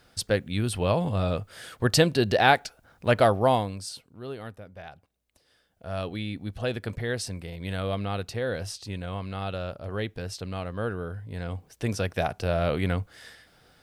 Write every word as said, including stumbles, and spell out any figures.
Expect you as well. Uh, we're tempted to act like our wrongs really aren't that bad. Uh, we we play the comparison game. You know, I'm not a terrorist. You know, I'm not a, a rapist. I'm not a murderer. You know, things like that. Uh, you know,